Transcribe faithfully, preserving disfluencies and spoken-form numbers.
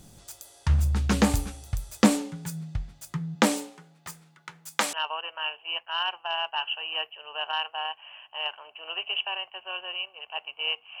نوار مرزی غرب و بخشایی از جنوب غرب و جنوب کشور انتظار داریم. پدیده